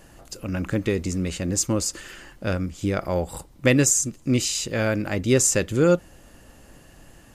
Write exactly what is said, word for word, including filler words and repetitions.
Und dann könnt ihr diesen Mechanismus ähm, hier auch, wenn es nicht äh, ein Ideas-Set wird,